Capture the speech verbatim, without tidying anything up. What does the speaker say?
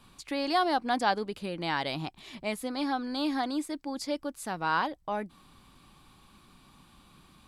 Australia में अपना जादू बिखेरने आ रहे हैं। ऐसे में हमने हनी से पूछे कुछ सवाल और